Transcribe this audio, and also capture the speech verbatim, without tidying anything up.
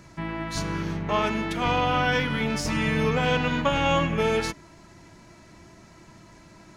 Untiring zeal and boundless